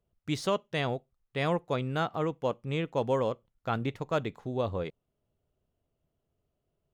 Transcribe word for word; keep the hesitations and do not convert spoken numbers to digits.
পিছত তেওঁক তেওঁৰ কন্যা আৰু পত্নীৰ কবৰত কান্দি থকা দেখুওৱা হয়।